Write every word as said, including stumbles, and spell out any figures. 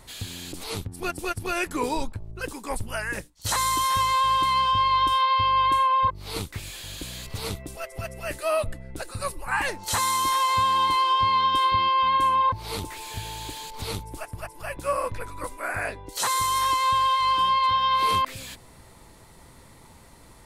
Spray, spray, spray, coke! La coke en spray! Spray, spray, spray, coke! La coke en spray! Spray, spray, spray, coke! La coke en spray!